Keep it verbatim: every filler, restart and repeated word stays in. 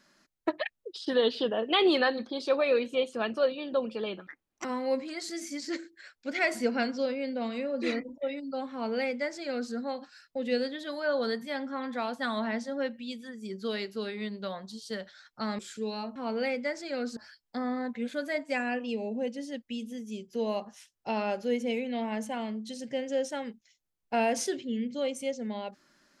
是的，是的。那你呢？你平时会有一些喜欢做的运动之类的吗？嗯，我平时其实不太喜欢做运动，因为我觉得做运动好累。但是有时候我觉得就是为了我的健康着想，我还是会逼自己做一做运动。就是嗯，说好累，但是有时嗯，比如说在家里，我会就是逼自己做呃做一些运动啊，像就是跟着上呃视频做一些什么。